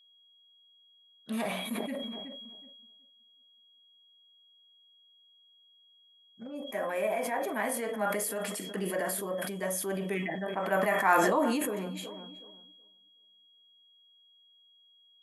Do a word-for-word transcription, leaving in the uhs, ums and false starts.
Então, é, é já demais ver que uma pessoa que te priva da sua, da sua liberdade na sua própria casa. É horrível, gente.